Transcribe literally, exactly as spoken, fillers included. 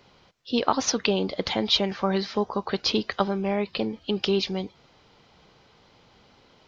He also gained attention for his vocal critique of American engagement.